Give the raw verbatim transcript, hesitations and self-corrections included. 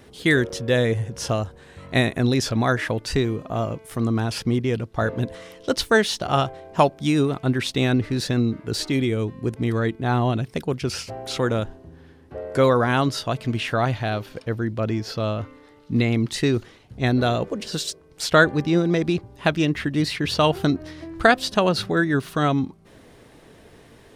Here today, it's uh, and, and Lisa Marshall, too, uh, from the Mass Media Department. Let's first uh, help you understand who's in the studio with me right now, and I think we'll just sort of go around so I can be sure I have everybody's uh, name, too. And uh, we'll just start with you and maybe have you introduce yourself and perhaps tell us where you're from.